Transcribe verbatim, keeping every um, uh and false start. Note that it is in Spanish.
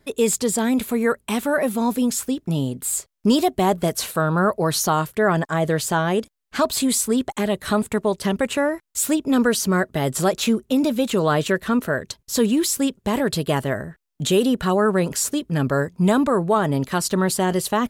is designed for your ever-evolving sleep needs. Need a bed that's firmer or softer on either side? Helps you sleep at a comfortable temperature? Sleep Number Smart Beds let you individualize your comfort, so you sleep better together. J D Power ranks Sleep Number number one in customer satisfaction